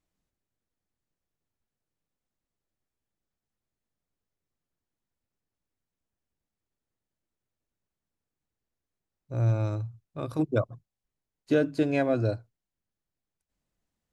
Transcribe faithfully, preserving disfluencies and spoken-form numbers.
Ờ, ờ, không hiểu, chưa chưa nghe bao giờ.